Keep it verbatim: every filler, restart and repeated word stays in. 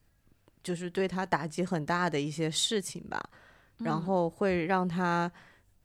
就是对他打击很大的一些事情吧，然后会让他